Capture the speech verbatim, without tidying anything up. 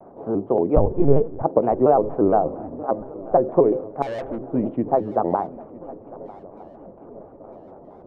十左右，因为他本来就要吃了，他再退，他自己去菜市场买。